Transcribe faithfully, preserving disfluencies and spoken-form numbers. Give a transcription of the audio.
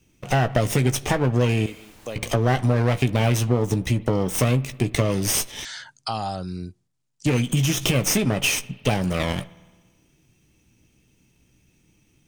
app, I think it's probably like a lot more recognizable than people think because, um, you know, you just can't see much down there.